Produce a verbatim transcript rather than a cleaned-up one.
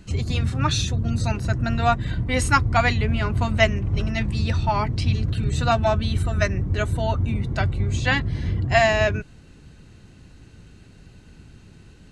ikke informasjon sånn sett, men det var, vi snakket veldig mye om forventningene vi har til kurset, da, hva vi forventer å få ut av kurset. Um,